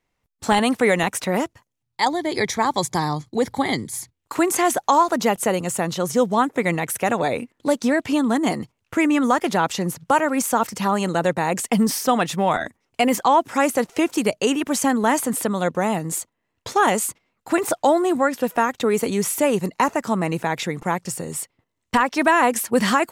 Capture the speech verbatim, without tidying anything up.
Planning for your next trip? Elevate your travel style with Quince. Quince has all the jet-setting essentials you'll want for your next getaway, like European linen, premium luggage options, buttery soft Italian leather bags, and so much more. And is all priced at fifty to eighty percent less than similar brands. Plus, Quince only works with factories that use safe and ethical manufacturing practices. Pack your bags with high